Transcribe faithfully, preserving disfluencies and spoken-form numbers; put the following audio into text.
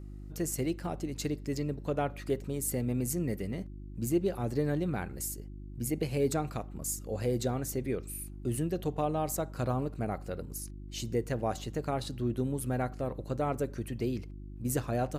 Seri katil içeriklerini bu kadar tüketmeyi sevmemizin nedeni bize bir adrenalin vermesi, bize bir heyecan katması. O heyecanı seviyoruz. Özünde toparlarsak karanlık meraklarımız, şiddete, vahşete karşı duyduğumuz meraklar o kadar da kötü değil. Bizi hayata